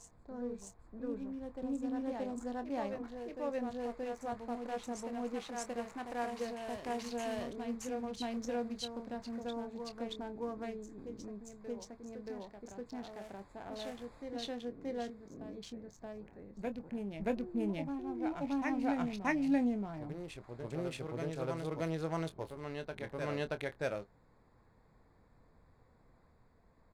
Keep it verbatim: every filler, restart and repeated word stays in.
To jest dużo. Nie wiem, ile teraz, nie wiem, ile teraz zarabiają. Nie powiem, że to jest łatwa praca, bo młodzież jest teraz naprawdę taka, że można im zrobić, potrafią założyć kosz na głowę i kiedyś tak nie było. Jest to ciężka praca, ale myślę, że tyle, jeśli dostali, to jest... Według mnie nie. Według mnie nie. Uważam, że aż tak źle nie mają. Powinni się podejść, ale się podejść, ale w zorganizowany sposób. No nie tak jak teraz.